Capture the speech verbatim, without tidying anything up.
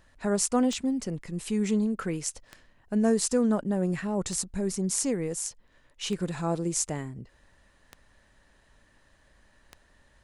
Her astonishment and confusion increased, and though still not knowing how to suppose him serious, she could hardly stand.